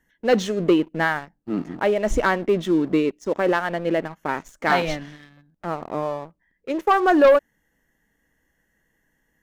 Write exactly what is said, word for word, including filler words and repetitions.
na due date na. Mm-hmm. Ayan na si auntie due date. So, kailangan na nila ng fast cash. Ayan. Oo. Informal loan,